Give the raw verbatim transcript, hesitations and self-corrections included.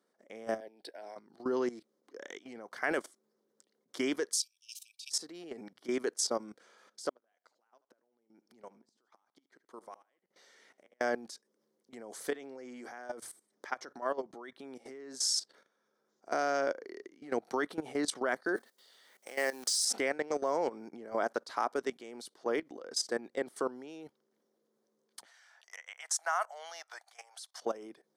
and um, really, you know, kind of gave it some authenticity and gave it some some of that clout that only, you know, Mister Hockey could provide. And, you know, fittingly, you have Patrick Marleau breaking his, uh, you know, breaking his record and standing alone, you know, at the top of the games played list. And and for me, it's not only the games played